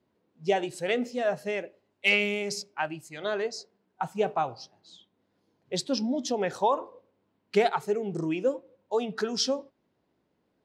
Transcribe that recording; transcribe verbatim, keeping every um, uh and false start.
y a diferencia de hacer es adicionales, hacía pausas. Esto es mucho mejor que hacer un ruido o incluso